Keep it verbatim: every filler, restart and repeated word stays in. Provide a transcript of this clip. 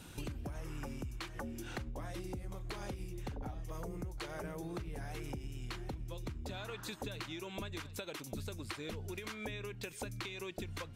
Guay, guay, más guay. Apa uno cara uri ai. Charo chucha hero majo saga tuk dosa guzero uri mero tersa kero chirpa